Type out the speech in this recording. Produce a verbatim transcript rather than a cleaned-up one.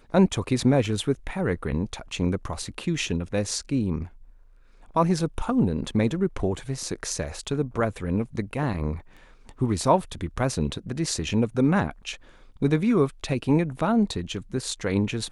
and took his measures with Peregrine touching the prosecution of their scheme, while his opponent made a report of his success to the brethren of the gang, who resolved to be present at the decision of the match, with a view of taking advantage of the stranger's